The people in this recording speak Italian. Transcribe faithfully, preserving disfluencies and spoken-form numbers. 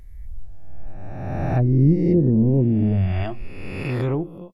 Gruppo